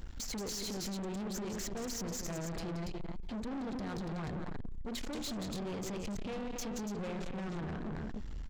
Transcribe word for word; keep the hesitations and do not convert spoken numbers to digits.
Stewart's children will use the explosives guarantee and dwindle down to one, which fortunately is a comparatively rare phenomenon.